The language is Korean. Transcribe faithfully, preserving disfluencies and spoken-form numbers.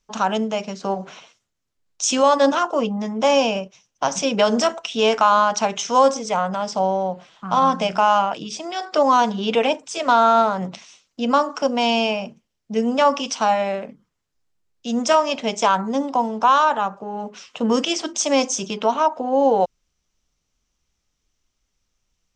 다른데 계속 지원은 하고 있는데 사실 면접 기회가 잘 주어지지 않아서 아, 아, 내가 이 십 년 동안 이 일을 했지만 이만큼의 능력이 잘 인정이 되지 않는 건가라고 좀 의기소침해지기도 하고